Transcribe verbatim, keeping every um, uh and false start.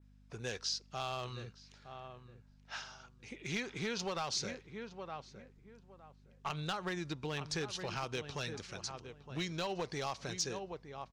The Knicks. Um, the Knicks. Um, here, here's what I'll say. Here, here's what I'll say. Here's what I'll say. I'm not ready to blame I'm Tibbs for how they're playing defensively. How they're playing. We know what the offense we is. Know what the offense